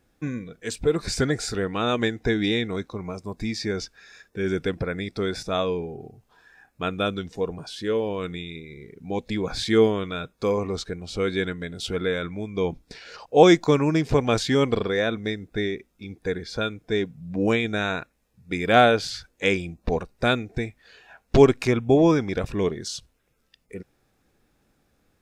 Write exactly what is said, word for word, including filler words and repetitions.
Mm, espero que estén extremadamente bien hoy con más noticias. Desde tempranito he estado mandando información y motivación a todos los que nos oyen en Venezuela y al mundo. Hoy con una información realmente interesante, buena, veraz e importante, porque el bobo de Miraflores